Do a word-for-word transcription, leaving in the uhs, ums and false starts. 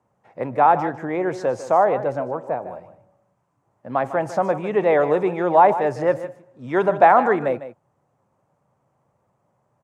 And God, your Creator, says, sorry, it doesn't work that way. And my friends, some of you today are living your life as if you're the boundary maker.